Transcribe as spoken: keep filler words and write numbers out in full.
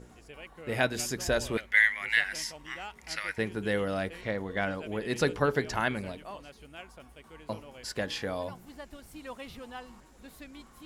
they had this success with Baron von Ness. So I think that they were like, hey, we gotta, it's like perfect timing, like, oh, sketch show.